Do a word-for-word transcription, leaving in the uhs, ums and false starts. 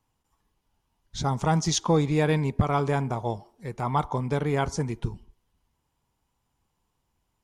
San Frantzisko hiriaren iparraldean dago, eta hamar konderri hartzen ditu.